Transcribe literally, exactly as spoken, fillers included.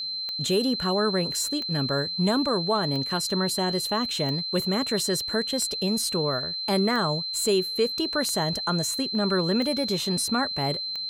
J D Power ranks Sleep Number number one in customer satisfaction with mattresses purchased in-store. And now, save fifty percent on the Sleep Number Limited Edition Smart Bed,